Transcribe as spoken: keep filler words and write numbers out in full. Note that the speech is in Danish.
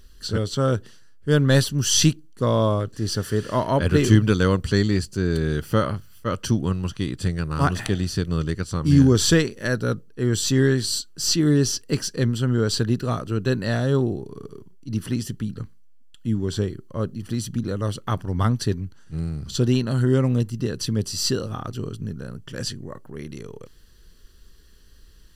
Så, så hører en masse musik, og det er så fedt. Og opleve... Er du typen, der laver en playlist øh, før, før turen måske, tænker, nej, nu skal jeg lige sætte noget lækkert sammen I her. U S A er der er jo Sirius, Sirius X M, som jo er satellitradio, den er jo i de fleste biler i U S A, og i de fleste biler er der også abonnement til den. Mm. Så det er en at høre nogle af de der tematiserede radioer, sådan et eller andet classic rock radio.